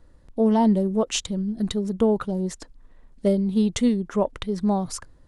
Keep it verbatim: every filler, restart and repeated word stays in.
Orlando watched him until the door closed. Then he too dropped his mask.